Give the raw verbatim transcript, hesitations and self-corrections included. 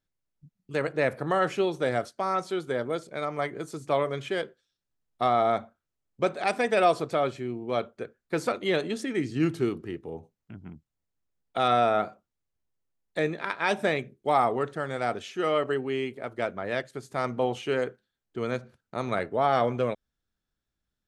They they have commercials, they have sponsors, they have lists, and I'm like, this is duller than shit. Uh, but I think that also tells you what, because you know you see these YouTube people, mm-hmm. uh, and I, I think, wow, we're turning out a show every week. I've got my Xmas time bullshit doing this. I'm like, wow, I'm doing.